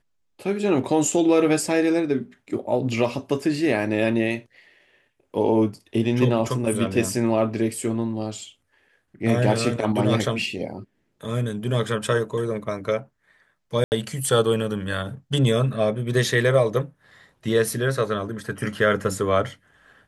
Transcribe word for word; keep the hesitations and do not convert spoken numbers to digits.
Tabii canım, konsolları vesaireleri de rahatlatıcı yani. Yani o elinin Çok çok altında güzel ya. vitesin var, direksiyonun var. Yani Aynen gerçekten aynen. Dün manyak bir akşam şey ya. aynen dün akşam çayı koydum kanka. Baya iki üç saat oynadım ya. Biniyorsun abi, bir de şeyler aldım. D L C'leri satın aldım. İşte Türkiye haritası var.